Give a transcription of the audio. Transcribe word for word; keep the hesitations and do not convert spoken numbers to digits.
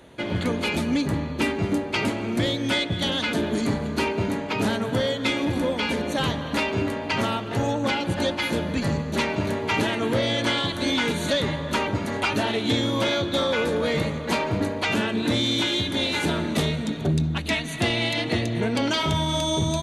Close to me, make me kind of weak. And when you hold me tight, my poor heart skips a beat. And when I hear you say that you will go away and leave me someday, I can't stand it. No, no.